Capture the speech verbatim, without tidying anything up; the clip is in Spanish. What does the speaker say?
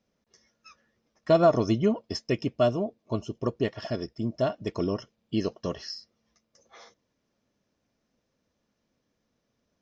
Cada rodillo está equipado con su propia caja de tinta de color y doctores.